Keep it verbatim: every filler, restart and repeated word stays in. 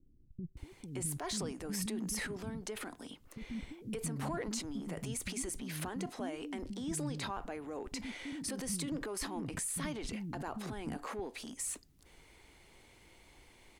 especially those students who learn differently. It's important to me that these pieces be fun to play and easily taught by rote, so the student goes home excited about playing a cool piece.